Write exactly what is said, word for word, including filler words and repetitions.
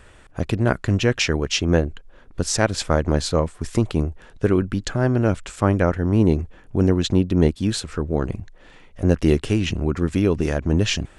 I could not conjecture what she meant, but satisfied myself with thinking that it would be time enough to find out her meaning when there was need to make use of her warning, and that the occasion would reveal the admonition.